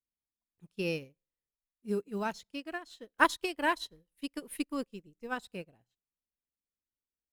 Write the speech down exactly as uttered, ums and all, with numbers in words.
Que é, eu, eu acho que é graxa. Acho que é graxa. Fica, ficou aqui dito. Eu acho que é graxa.